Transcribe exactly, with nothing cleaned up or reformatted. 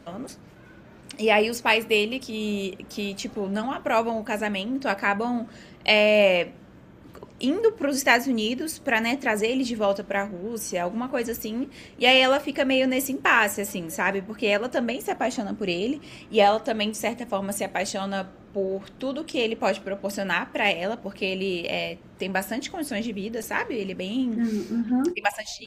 anos. E aí os pais dele, que, que tipo, não aprovam o casamento, acabam é, indo para os Estados Unidos para, né, trazer ele de volta para a Rússia, alguma coisa assim. E aí ela fica meio nesse impasse, assim, sabe? Porque ela também se apaixona por ele e ela também, de certa forma, se apaixona por tudo que ele pode proporcionar para ela, porque ele é, tem bastante condições de vida, sabe? Ele é bem... Uhum. Tem bastante